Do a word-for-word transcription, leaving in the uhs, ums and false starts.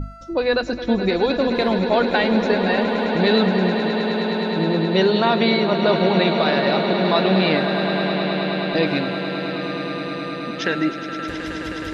वगैरह से छूट गए। वही तो मैं कह रहा हूँ, बहुत टाइम से मैं मिल मिलना भी मतलब हो नहीं पाया है, आपको तो मालूम ही है है कि नहीं। चलिए।